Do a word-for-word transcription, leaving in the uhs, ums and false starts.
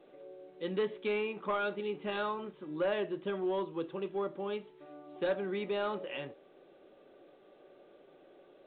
In this game, Karl-Anthony Towns led the Timberwolves with twenty-four points, seven rebounds, and